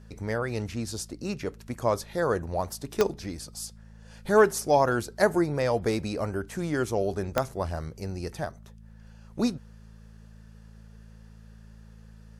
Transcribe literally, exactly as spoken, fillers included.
take Mary and Jesus to Egypt because Herod wants to kill Jesus. Herod slaughters every male baby under two years old in Bethlehem in the attempt. We